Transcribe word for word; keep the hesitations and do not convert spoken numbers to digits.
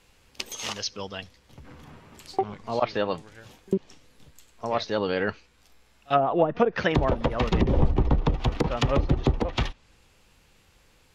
in this building. So I'll watch the elevator. I'll watch the elevator. Uh, well, I put a claymore in the elevator, so I'm mostly just